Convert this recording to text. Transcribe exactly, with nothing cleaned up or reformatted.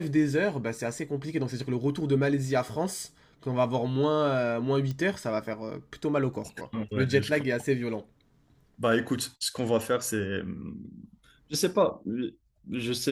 des heures, bah, c'est assez compliqué. Donc c'est-à-dire que le retour de Malaisie à France, quand on va avoir moins, euh, moins huit heures, ça va faire euh, plutôt mal au corps, quoi. Ouais, Le jet je lag est comprends. assez violent. Bah écoute, ce qu'on va faire, c'est. Je sais pas. Je sais